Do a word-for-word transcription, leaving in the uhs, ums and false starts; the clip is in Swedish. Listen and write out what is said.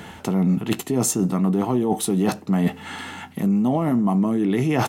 den riktiga sidan, och det har ju också gett mig enorma möjligheter